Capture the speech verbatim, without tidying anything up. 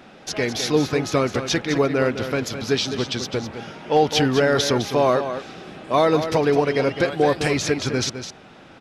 This game slow things down, particularly when they're in defensive positions, which has been all too rare so far. Ireland probably want to get a bit more pace into this.